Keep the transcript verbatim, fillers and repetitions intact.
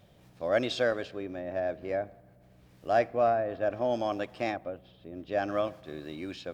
for any service we may have here. Likewise, at home on the campus in general, to the use of